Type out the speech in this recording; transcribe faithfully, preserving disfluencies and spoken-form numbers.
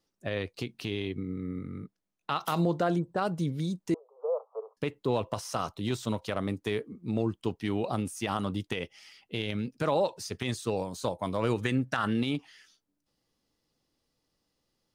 eh, che, che mh, ha, ha modalità di vite rispetto al passato. Io sono chiaramente molto più anziano di te, e, però se penso, non so, quando avevo vent'anni